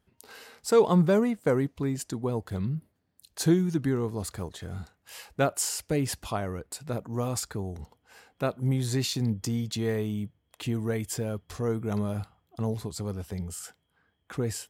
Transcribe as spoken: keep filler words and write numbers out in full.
So I'm very, very pleased to welcome to the Bureau of Lost Culture that space pirate, that rascal, that musician, D J, curator, programmer, and all sorts of other things, Chris